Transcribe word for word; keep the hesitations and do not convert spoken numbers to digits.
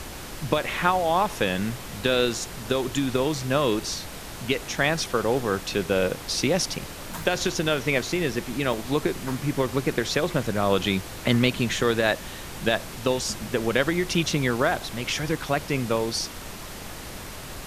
But how often does do those notes get transferred over to the C S team? That's just another thing I've seen is if you know look at when people look at their sales methodology and making sure that that those that whatever you're teaching your reps, make sure they're collecting those